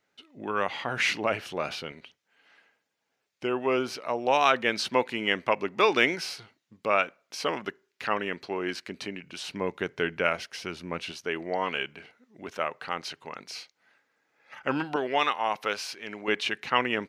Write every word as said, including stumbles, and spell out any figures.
were a harsh life lesson. There was a law against smoking in public buildings, but some of the county employees continued to smoke at their desks as much as they wanted without consequence. I remember one office in which a county employee